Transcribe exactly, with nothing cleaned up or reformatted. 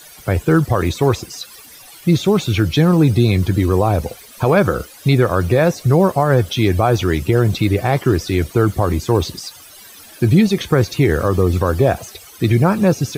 by third-party sources. These sources are generally deemed to be reliable. However, neither our guests nor R F G Advisory guarantee the accuracy of third-party sources. The views expressed here are those of our guest. They do not necessarily